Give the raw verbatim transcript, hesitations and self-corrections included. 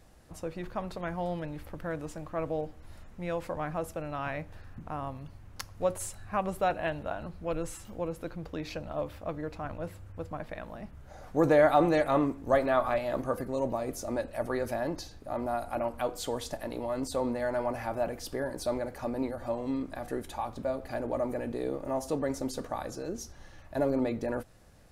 So if you've come to my home and you've prepared this incredible meal for my husband and I, um, what's, how does that end then? What is, what is the completion of, of your time with, with my family? We're there, I'm there, I'm, right now I am Perfect Little Bites. I'm at every event. I'm not, I don't outsource to anyone, so I'm there and I want to have that experience. So I'm gonna come into your home after we've talked about kind of what I'm gonna do, and I'll still bring some surprises, and I'm gonna make dinner.